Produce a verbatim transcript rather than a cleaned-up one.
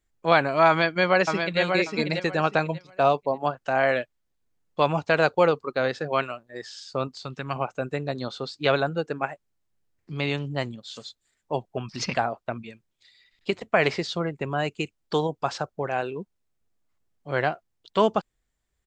Bueno, ah, me, me parece Me, me genial que, parece que en genial. este tema tan complicado podamos estar, podamos estar de acuerdo, porque a veces, bueno, es- son, son temas bastante engañosos. Y hablando de temas medio engañosos o Sí. complicados también, ¿qué te parece sobre el tema de que todo pasa por algo? ¿Verdad? Todo pasa.